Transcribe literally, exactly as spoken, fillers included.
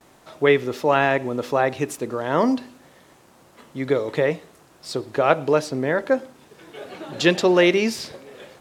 wave the flag. When the flag hits the ground, you go, okay? So God bless America. Gentle ladies,